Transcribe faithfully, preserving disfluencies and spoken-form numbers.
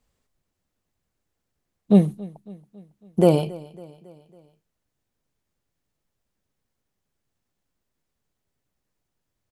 음, 네.